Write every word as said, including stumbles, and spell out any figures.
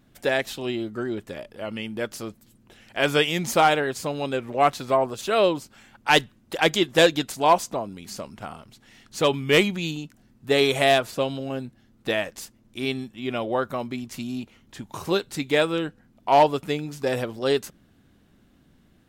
to actually agree with that. I mean, that's a as an insider, as someone that watches all the shows, I, I get that gets lost on me sometimes. So maybe they have someone that's in, you know, work on B T E to clip together all the things that have led to